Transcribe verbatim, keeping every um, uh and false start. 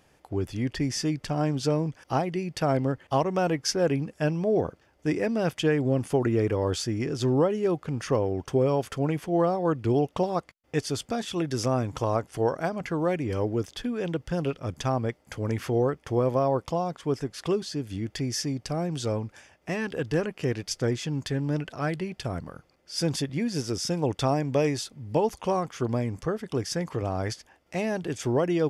with U T C time zone, I D timer, automatic setting, and more. The M F J one forty-eight R C is a radio-controlled twelve twenty-four hour dual clock. It's a specially designed clock for amateur radio with two independent atomic twenty-four twelve hour clocks with exclusive U T C time zone and a dedicated station ten minute I D timer. Since it uses a single time base, both clocks remain perfectly synchronized, and its radio